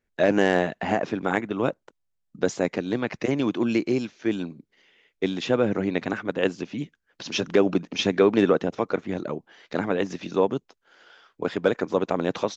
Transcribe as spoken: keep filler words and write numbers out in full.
انا هقفل معاك دلوقتي، بس هكلمك تاني وتقول لي ايه الفيلم اللي شبه الرهينه كان احمد عز فيه. بس مش هتجاوب مش هتجاوبني دلوقتي، هتفكر فيها الاول. كان احمد عز فيه ضابط، واخد بالك، كان ضابط عمليات خاصه.